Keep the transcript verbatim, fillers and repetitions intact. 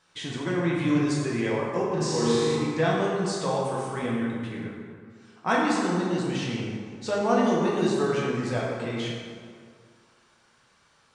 We're going to review in this video are open source that you can download and install for free on your computer. I'm using a Windows machine, so I'm running a Windows version of these applications.